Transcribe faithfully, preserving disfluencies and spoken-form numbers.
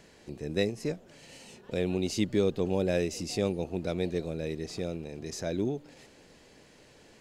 Intendencia. El municipio tomó la decisión conjuntamente con la Dirección de Salud